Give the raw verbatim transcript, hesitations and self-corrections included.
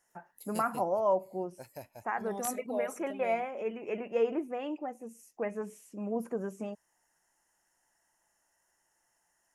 no Marrocos, sabe. Eu tenho um Nossa, eu amigo meu que gosto ele também. é ele ele e aí ele vem com essas com essas músicas, assim